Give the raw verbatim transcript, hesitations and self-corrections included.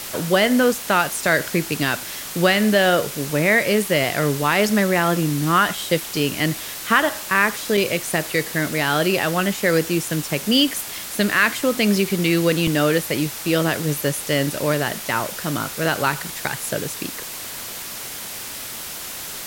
When those thoughts start creeping up, when the where is it or why is my reality not shifting, and how to actually accept your current reality, I want to share with you some techniques, some actual things you can do when you notice that you feel that resistance or that doubt come up, or that lack of trust, so to speak.